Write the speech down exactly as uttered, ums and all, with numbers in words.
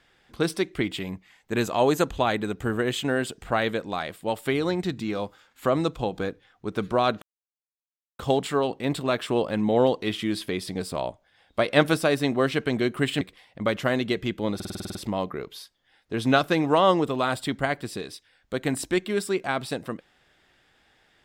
simplistic preaching that is always applied to the parishioner's private life, while failing to deal from the pulpit with the broad cultural, intellectual, and moral issues facing us all, by emphasizing worship and good Christian and by trying to get people into small groups. There's nothing wrong with the last two practices, but conspicuously absent from